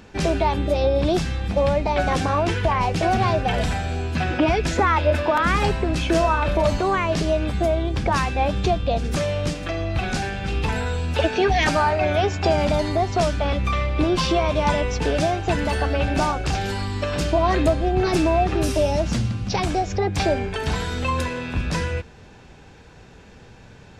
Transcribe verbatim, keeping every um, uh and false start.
to temporarily hold an amount prior to arrival. Gifts are required to show a photo I D and credit card at check-in. If you have already stayed in this hotel, please share your experience in the comment box. For booking or more details, check description.